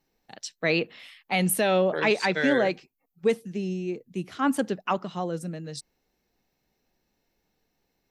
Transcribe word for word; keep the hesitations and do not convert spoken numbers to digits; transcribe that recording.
right? And so I, sure. I feel like with the the concept of alcoholism in this